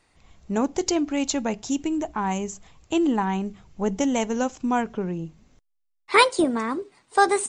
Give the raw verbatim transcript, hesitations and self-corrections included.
Note the temperature by keeping the eyes in line with the level of mercury. Thank you, ma'am, for this